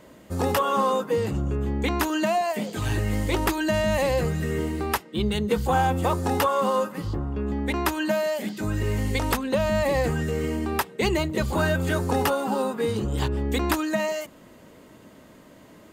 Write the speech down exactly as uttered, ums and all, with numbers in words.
Kubobe, bitule, bitule, inende fwa kubobe, bitule, bitule, inende fwa kubobe, bitule.